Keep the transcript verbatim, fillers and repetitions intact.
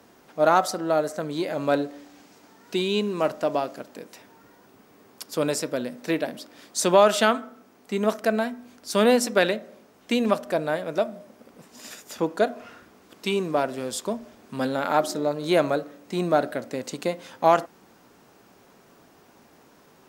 और आप सल्लल्लाहु अलैहि वसल्लम ये अमल तीन मरतबा करते थे सोने से पहले, थ्री टाइम्स। सुबह और शाम तीन वक्त करना है, सोने से पहले तीन वक्त करना है, मतलब थूक कर तीन बार जो है उसको मलना। आप सल्लल्लाहु अलैहि वसल्लम ये अमल तीन बार करते हैं, ठीक है। और